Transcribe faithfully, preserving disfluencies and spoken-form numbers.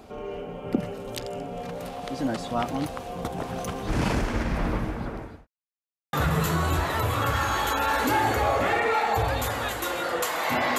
This is a nice flat one.